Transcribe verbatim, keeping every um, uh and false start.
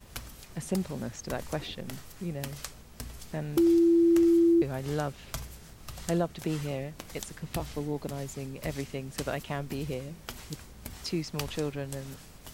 a simpleness to that question, you know. And I love, I love to be here. It's a kerfuffle organising everything so that I can be here with two small children and